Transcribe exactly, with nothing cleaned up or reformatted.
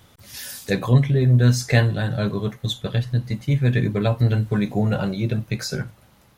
Der grundlegende Scanline-Algorithmus berechnet die Tiefe der überlappenden Polygone an jedem Pixel.